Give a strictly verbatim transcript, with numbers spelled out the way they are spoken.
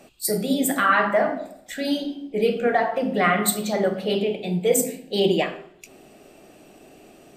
So these are the three reproductive glands which are located in this area.